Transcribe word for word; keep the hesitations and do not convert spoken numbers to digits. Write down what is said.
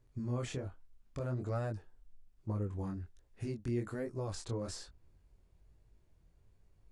Moshe, but I'm glad, muttered one. He'd be a great loss to us.